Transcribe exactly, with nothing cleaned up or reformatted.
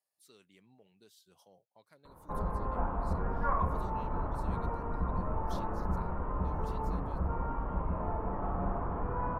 者联盟的时候，哦，看那个复仇者联盟的时候，那复仇者联盟不是有一个那个无限之战，那无限之战就是